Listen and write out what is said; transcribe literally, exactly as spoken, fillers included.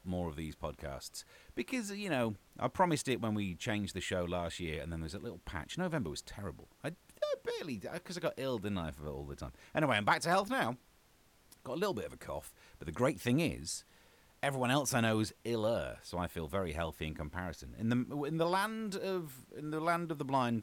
more of these podcasts. Because, you know, I promised it when we changed the show last year, and then there's a little patch. November was terrible. I, I barely, because I got ill, didn't I, for it all the time. Anyway, I'm back to health now. Got a little bit of a cough, but the great thing is, everyone else I know is iller, so I feel very healthy in comparison. In the in the land of in the land of the blind,